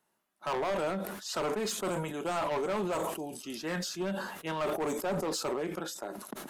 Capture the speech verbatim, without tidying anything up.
Alhora, serveix per a millorar el grau d'autoexigència en la qualitat del servei prestat.